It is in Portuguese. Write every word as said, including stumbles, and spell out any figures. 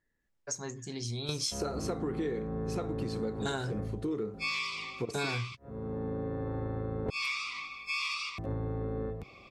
mais inteligente. Sa- sabe por quê? Sabe o que isso vai acontecer Ah, no futuro? Você ah.